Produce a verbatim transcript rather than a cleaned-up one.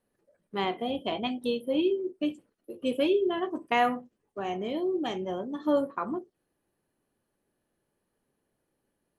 mà cái khả năng chi phí cái, cái chi phí nó rất là cao, và nếu mà nữa nó hư hỏng